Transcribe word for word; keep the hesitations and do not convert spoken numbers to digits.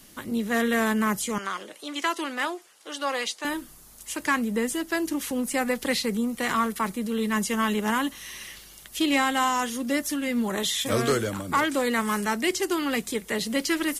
la nivel național. Invitatul meu își dorește să candideze pentru funcția de președinte al Partidului Național Liberal, filiala județului Mureș. Al doilea mandat. Al doilea mandat. De ce, domnule Chirteș? De ce vreți